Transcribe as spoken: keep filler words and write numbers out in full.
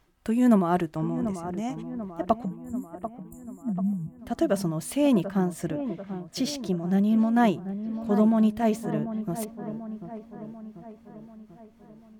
というのもあると思うんですよね。やっぱこう例えばその性に関する知識も何もない子供に対する